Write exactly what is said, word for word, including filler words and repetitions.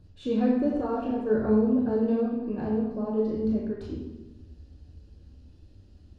She hugged the thought of her own unknown and unapplauded integrity.